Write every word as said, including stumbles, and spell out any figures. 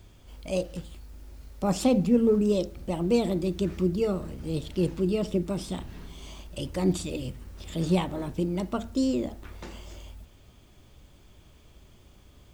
Passait du loulier, Berbère de Kepudio, Kepudio c'est pas ça. Et quand c'est Resiava la fin de la partida,